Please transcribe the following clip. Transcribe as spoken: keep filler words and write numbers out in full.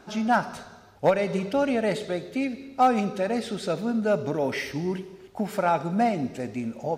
imaginat. Ori editorii respectivi au interesul să vândă broșuri cu fragmente din